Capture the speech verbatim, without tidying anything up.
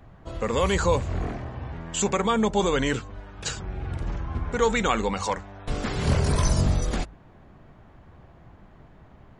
Perdón, hijo. Superman no pudo venir. Pero vino algo mejor.